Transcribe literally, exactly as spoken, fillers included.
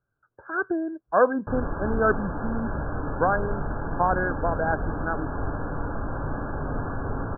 Poppin'! Arlington, N E R B C, Brian, Potter, Bob Ashley, not